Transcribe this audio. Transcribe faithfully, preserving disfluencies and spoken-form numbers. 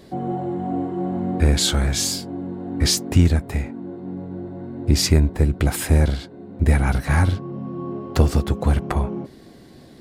Eso es, estírate y siente el placer de alargar todo tu cuerpo.